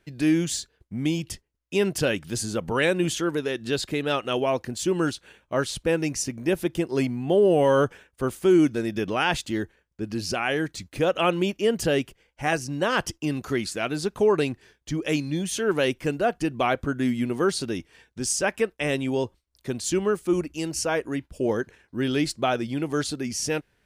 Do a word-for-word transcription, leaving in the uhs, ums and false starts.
reduce meat intake. This is a brand new survey that just came out. Now, while consumers are spending significantly more for food than they did last year, the desire to cut on meat intake has not increased. That is according to a new survey conducted by Purdue University. The second annual Consumer Food Insight Report released by the university's Center